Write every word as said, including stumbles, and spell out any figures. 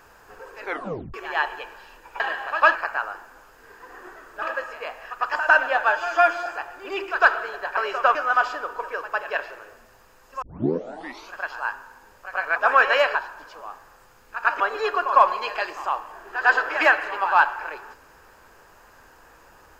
Только хватало. Ну, это себе. Пока сам не обожжешься, никто тебя не дал. Издал на машину, купил поддержанную. Прошла. Домой доехать? Ничего. А ни гудком, ни колесом. Даже дверцу не могу открыть.